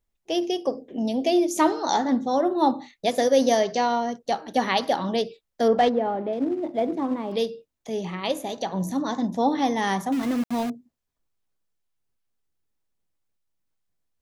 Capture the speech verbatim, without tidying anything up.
cái cái cục những cái sống ở thành phố đúng không? Giả sử bây giờ cho cho cho Hải chọn đi, từ bây giờ đến đến sau này đi, thì Hải sẽ chọn sống ở thành phố hay là sống ở nông thôn?